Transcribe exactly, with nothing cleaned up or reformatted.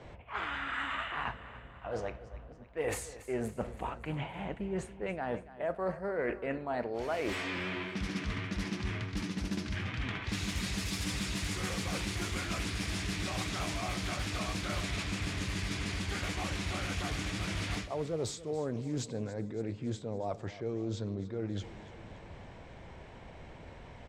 ah. I was like, this is the fucking heaviest thing I've ever heard in my life. I was at a store in Houston. I'd go to Houston a lot for shows, and we'd go to these